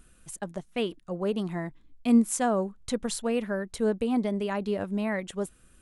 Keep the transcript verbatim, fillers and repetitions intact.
of the fate awaiting her, and so to persuade her to abandon the idea of marriage was